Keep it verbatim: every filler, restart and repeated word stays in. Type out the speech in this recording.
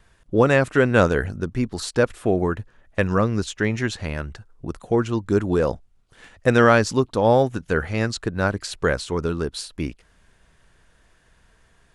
One after another, the people stepped forward and wrung the stranger's hand with cordial goodwill, and their eyes looked all that their hands could not express or their lips speak.